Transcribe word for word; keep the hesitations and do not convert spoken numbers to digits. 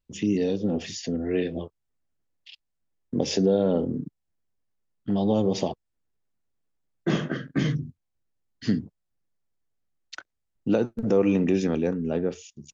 في لازم يبقى في استمرارية طبعا. بس ده الموضوع يبقى صعب. لا، الدوري الإنجليزي مليان لعيبة في